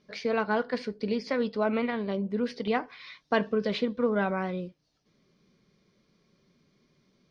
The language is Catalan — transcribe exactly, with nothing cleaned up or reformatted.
protecció legal que s'utilitza habitualment en la indústria per protegir el programari.